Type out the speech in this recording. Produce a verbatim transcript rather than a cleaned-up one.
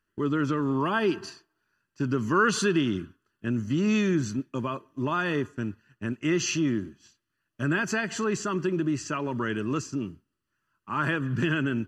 where there's a right to diversity and views about life and, and issues. And that's actually something to be celebrated. Listen, I have been in